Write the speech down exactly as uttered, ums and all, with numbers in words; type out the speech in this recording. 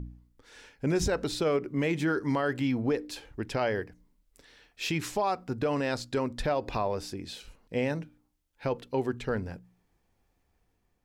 In this episode, Major Margie Witt retired. She fought the Don't Ask, Don't Tell policies and helped overturn that.